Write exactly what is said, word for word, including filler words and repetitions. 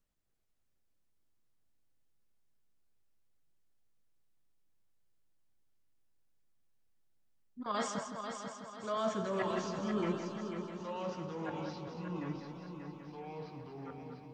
Nossa, nossa, Douglas. Nossa, Douglas. Nossa, Douglas. Nossa, Douglas.